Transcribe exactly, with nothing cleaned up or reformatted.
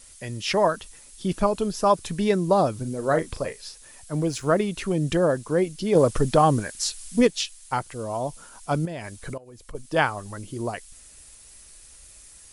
In short, he felt himself to be in love in the right place, and was ready to endure a great deal of predominance, which, after all, a man could always put down when he liked.